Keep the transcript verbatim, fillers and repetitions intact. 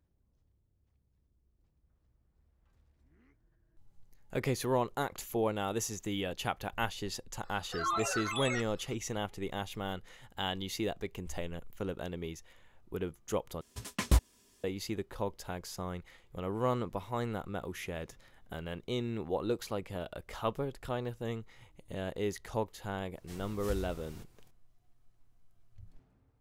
Okay, so we're on Act four now. This is the uh, chapter Ashes to Ashes. This is when you're chasing after the Ashman and you see that big container full of enemies would have dropped on. You see the cog tag sign. You want to run behind that metal shed, and then in what looks like a, a cupboard kind of thing uh, is cog tag number eleven.